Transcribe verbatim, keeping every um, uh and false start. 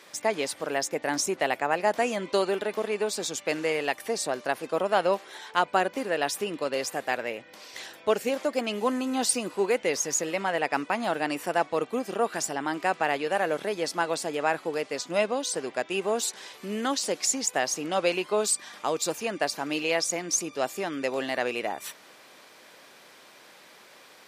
calles por las que transita la cabalgata y en todo el recorrido se suspende el acceso al tráfico rodado a partir de las cinco de esta tarde. Por cierto que ningún niño sin juguetes es el lema de la campaña organizada por Cruz Roja Salamanca para ayudar a los Reyes Magos a llevar juguetes nuevos, educativos, no sexistas y no bélicos a ochocientas familias en situación de vulnerabilidad.